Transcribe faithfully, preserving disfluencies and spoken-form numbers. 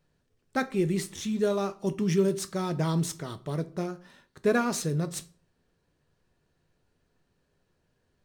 Tak je vystřídala otužilecká dámská parta, která se nad